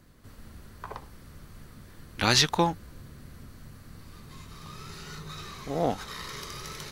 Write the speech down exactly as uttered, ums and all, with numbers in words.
ラジコン。おお。